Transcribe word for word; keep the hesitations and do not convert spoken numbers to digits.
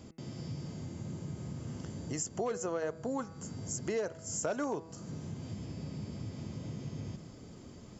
используя пульт сбер салют